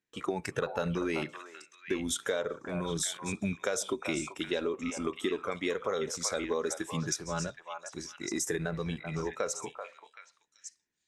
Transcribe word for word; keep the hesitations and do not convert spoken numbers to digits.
y como que tratando de, de buscar unos, un, un casco que, que ya lo, lo quiero cambiar para ver si salgo ahora este fin de semana, pues estrenando mi, mi nuevo casco.